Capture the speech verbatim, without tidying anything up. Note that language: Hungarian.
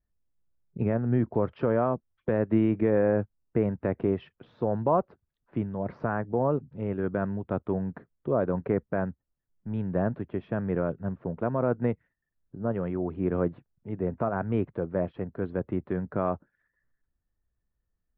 Igen, műkorcsolya pedig péntek és szombat. Finnországból élőben mutatunk tulajdonképpen mindent, úgyhogy semmiről nem fogunk lemaradni. Ez nagyon jó hír, hogy idén talán még több versenyt közvetítünk a